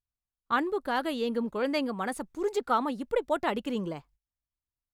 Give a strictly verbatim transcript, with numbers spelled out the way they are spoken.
அன்புக்காக ஏங்கும் குழந்தைங்க மனச புரிஞ்சுக்காம இப்படி போட்டு அடிக்கறீங்களே.